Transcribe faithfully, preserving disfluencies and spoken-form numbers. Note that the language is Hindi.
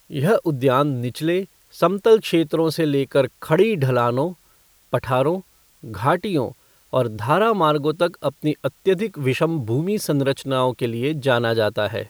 यह उद्यान निचले, समतल क्षेत्रों से लेकर खड़ी ढलानों, पठारों, घाटियों और धारा मार्गों तक अपनी अत्यधिक विषम भूमि संरचनाओं के लिए जाना जाता है।